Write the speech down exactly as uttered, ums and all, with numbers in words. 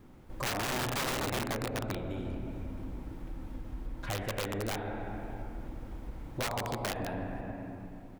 ก่อนหน้านั้นเขาปกติดีใครจะไปรู้ล่ะว่าเขาคิดแบบนั้น